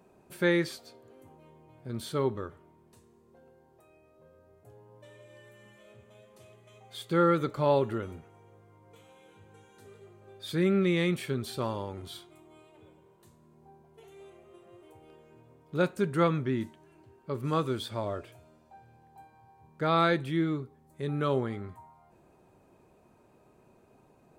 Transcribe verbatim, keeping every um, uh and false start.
faced and sober. Stir the cauldron. Sing the ancient songs. Let the drumbeat of mother's heart guide you in knowing.